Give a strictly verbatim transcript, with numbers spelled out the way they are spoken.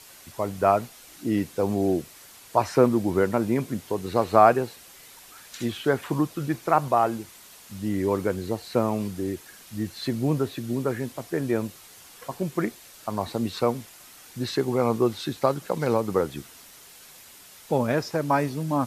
de qualidade e estamos passando o governo a limpo em todas as áreas. Isso é fruto de trabalho, de organização, de, de segunda a segunda a gente está peleando para cumprir a nossa missão de ser governador desse estado, que é o melhor do Brasil. Bom, essa é mais uma